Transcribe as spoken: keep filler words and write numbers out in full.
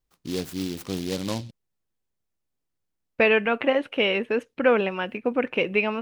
y así escogieron, ¿no? Pero ¿no crees que eso es problemático? Porque, digamos,